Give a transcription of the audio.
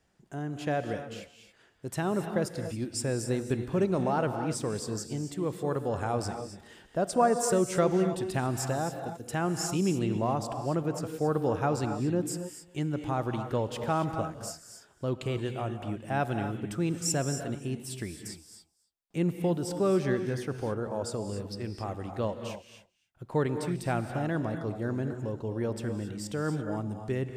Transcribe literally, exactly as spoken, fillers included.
I'm Chad Rich. The town of Crested Butte says they've been putting a lot of resources into affordable housing. That's why it's so troubling to town staff that the town seemingly lost one of its affordable housing units in the Poverty Gulch complex, located on Butte Avenue between seventh and eighth streets. In full disclosure, this reporter also lives in Poverty Gulch. According to town planner Michael Yerman, local realtor Mindy Sturm won the bid